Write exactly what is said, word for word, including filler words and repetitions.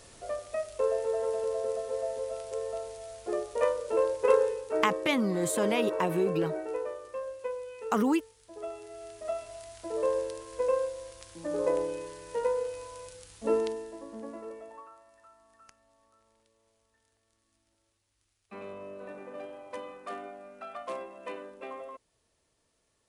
À peine le soleil aveuglant. Louis.